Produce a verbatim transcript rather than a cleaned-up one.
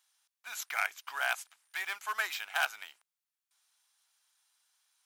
This guy's grasped big information, hasn't he?